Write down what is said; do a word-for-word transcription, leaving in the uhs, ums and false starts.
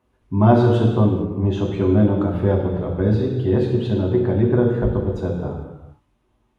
Μάζεψε τον μισοπιωμένο καφέ από το τραπέζι και έσκυψε να δει καλύτερα τη χαρτοπετσέτα.